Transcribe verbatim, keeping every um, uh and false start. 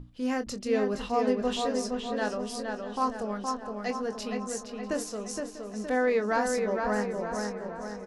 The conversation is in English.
He had to deal with holly bushes, nettles, hawthorns, eglantines, thistles, and very irascible brambles.